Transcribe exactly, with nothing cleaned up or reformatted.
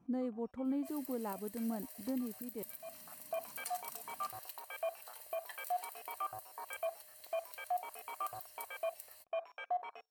नै बथलनै जौबो लाबोदोंमोन, दोनहैफैदो।